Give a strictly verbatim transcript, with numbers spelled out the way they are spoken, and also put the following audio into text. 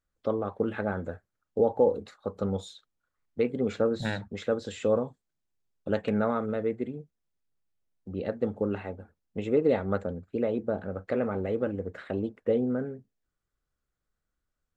طلع كل حاجة عندها. هو قائد في خط النص، بيجري، مش لابس مم. مش لابس الشارة، ولكن نوعا ما بيجري، بيقدم كل حاجة. مش بيجري عامة، في لعيبة، أنا بتكلم على اللعيبة اللي بتخليك دايما